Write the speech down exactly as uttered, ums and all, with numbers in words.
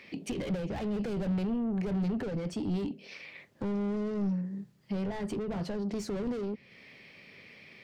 Chị lại để cho anh ấy về gần đến gần đến cửa nhà chị. ừ, Thế là chị mới bảo cho đi xuống thì